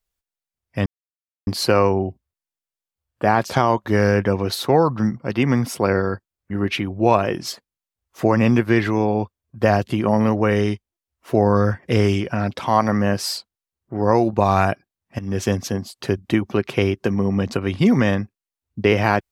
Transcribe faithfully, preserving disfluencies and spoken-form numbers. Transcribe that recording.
And, and so that's how good of a sword, a demon slayer, Yoriichi was for an individual that the only way for a, an autonomous robot, in this instance, to duplicate the movements of a human, they had